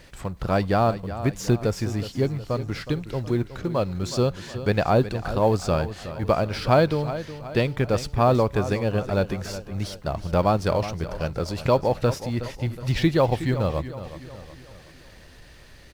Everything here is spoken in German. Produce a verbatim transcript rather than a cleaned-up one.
von drei Jahren und witzelt, dass sie sich irgendwann bestimmt um Will kümmern müsse, wenn er alt und grau sei. Über eine Scheidung denke das Paar laut der Sängerin allerdings nicht nach. Und da waren sie auch schon getrennt. Also ich glaube auch, dass die, die, die steht ja auch auf Jüngere.